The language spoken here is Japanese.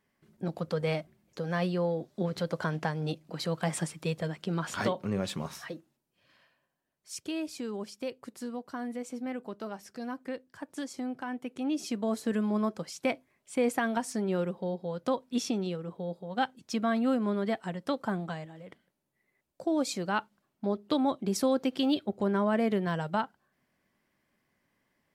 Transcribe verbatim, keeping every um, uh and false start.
のことで、えっと、内容をちょっと簡単にご紹介させていただきますと。はい、お願いします。はい。死刑囚をして苦痛を感じ締めることが少なく、かつ瞬間的に死亡するものとして、青酸ガスによる方法と医師による方法が一番良いものであると考えられる。後種が最も理想的に行われるならば、